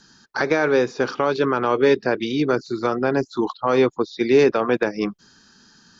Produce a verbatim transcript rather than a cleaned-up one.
اگر به استخراج منابع طبیعی و سوزاندن سوختهای فسیلی ادامه دهیم